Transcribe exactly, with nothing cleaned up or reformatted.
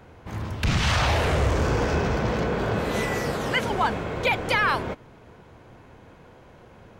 Little one, get down!